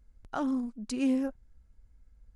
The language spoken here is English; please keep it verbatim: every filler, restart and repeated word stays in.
Oh, dear.